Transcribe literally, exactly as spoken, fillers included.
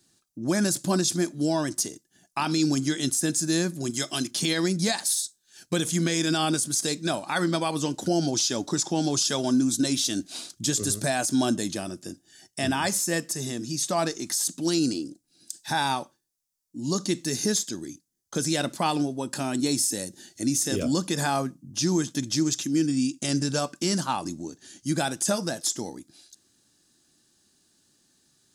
When is punishment warranted? I mean, when you're insensitive, when you're uncaring, yes. But if you made an honest mistake, no. I remember I was on Cuomo's show, Chris Cuomo's show on News Nation just mm-hmm. this past Monday, Jonathan. And mm-hmm. I said to him, he started explaining how, look at the history, because he had a problem with what Kanye said. And he said, yeah. look at how Jewish the Jewish community ended up in Hollywood. You got to tell that story.